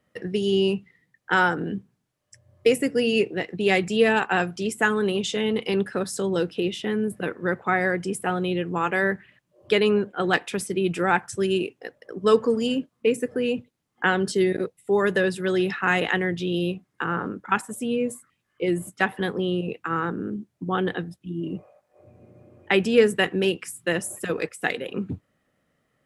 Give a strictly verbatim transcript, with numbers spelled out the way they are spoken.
the um, basically the, the idea of desalination in coastal locations that require desalinated water, getting electricity directly, locally, basically, um, to for those really high energy um, processes is definitely um, one of the ideas that makes this so exciting.